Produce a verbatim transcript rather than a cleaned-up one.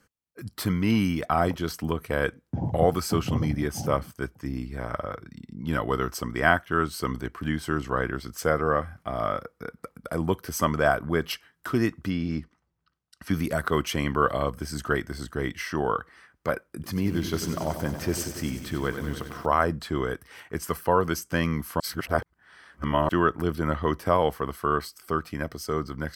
To me, I just look at all the social media stuff that the, uh, you know, whether it's some of the actors, some of the producers, writers, et cetera. Uh, I look to some of that, which could it be through the echo chamber of this is great, this is great, sure. But to me, there's just an authenticity to it, and there's a pride to it. It's the farthest thing from Stewart lived in a hotel for the first thirteen episodes of Next